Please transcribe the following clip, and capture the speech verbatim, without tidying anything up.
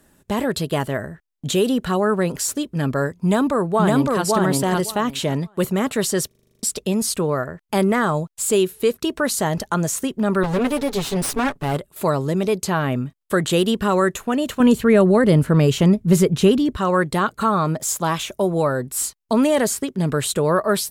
better together. J D Power ranks Sleep Number number one number in customer one satisfaction in with mattresses in-store. And now, save fifty percent on the Sleep Number Limited Edition Smart Bed for a limited time. For J D Power twenty twenty-three award information, visit j d power dot com slash awards. Only at a Sleep Number store or